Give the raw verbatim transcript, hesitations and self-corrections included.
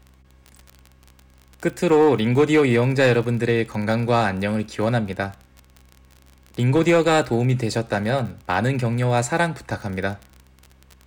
끝으로 링고디오 이용자 여러분들의 건강과 안녕을 기원합니다. 링고디오가 도움이 되셨다면 많은 격려와 사랑 부탁합니다.